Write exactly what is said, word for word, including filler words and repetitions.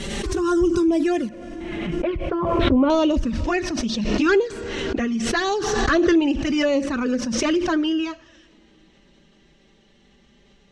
nuestros adultos mayores. Esto sumado a los esfuerzos y gestiones realizados ante el Ministerio de Desarrollo Social y Familia